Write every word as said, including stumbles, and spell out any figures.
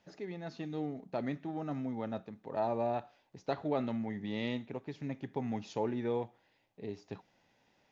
Es que viene haciendo, también tuvo una muy buena temporada, está jugando muy bien, creo que es un equipo muy sólido. Este,